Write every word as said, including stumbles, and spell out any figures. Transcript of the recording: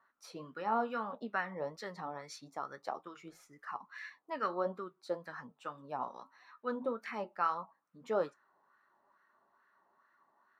请不要用一般人正常人洗澡的角度去思考，那个温度真的很重要哦。温度太高，你就